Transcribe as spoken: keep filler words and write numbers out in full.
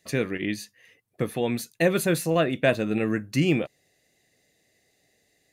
Therese performs ever so slightly better than a Redeemer.